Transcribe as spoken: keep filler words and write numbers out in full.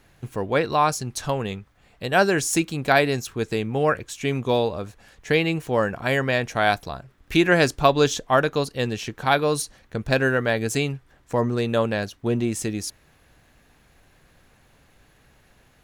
for weight loss and toning, and others seeking guidance with a more extreme goal of training for an Ironman triathlon. Peter has published articles in the Chicago's competitor magazine, formerly known as Windy City.